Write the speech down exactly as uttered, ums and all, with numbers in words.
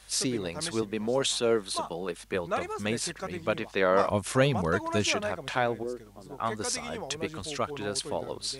ceilings will be more serviceable if built of masonry, but if they are of framework, they should have tile work on the side to be constructed as follows.